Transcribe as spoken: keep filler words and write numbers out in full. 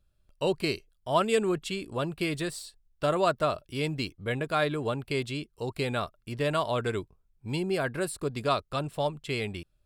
Okay onion వచ్చి one kgs తర్వాత ఏంది బెండకాయలు వన్ కేజీ ఓకేనా ఇదేనా ఆర్డరు మీ మీ అడ్రస్ కొద్దిగా కన్ఫామ్ చేయండి.